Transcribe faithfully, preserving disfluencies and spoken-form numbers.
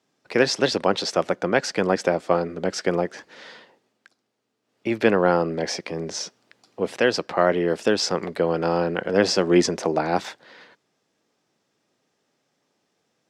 Okay, there's there's a bunch of stuff. Like the Mexican likes to have fun. The Mexican likes. You've been around Mexicans. If there's a party or if there's something going on or there's a reason to laugh,